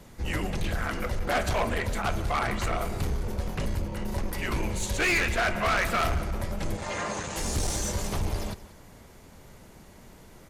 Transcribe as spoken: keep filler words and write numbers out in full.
You can bet on it, Advisor! You'll see it, Advisor!